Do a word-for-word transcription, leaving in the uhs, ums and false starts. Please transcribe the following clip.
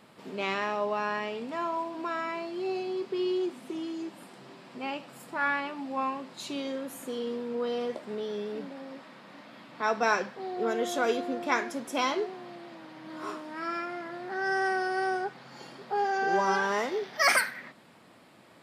Now I know my A B Cs. Next time, won't you sing with me? How about, you want to show you can count to ten? One.